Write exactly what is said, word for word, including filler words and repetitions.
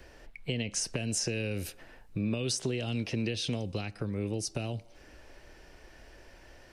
inexpensive, mostly unconditional black removal spell.